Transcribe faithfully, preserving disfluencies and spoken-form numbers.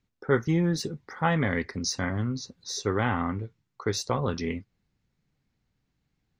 Purview's primary concerns surround Christology.